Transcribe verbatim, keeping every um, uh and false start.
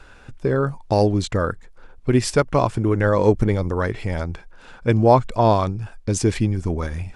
There, all was dark, but he stepped off into a narrow opening on the right hand, and walked on as if he knew the way.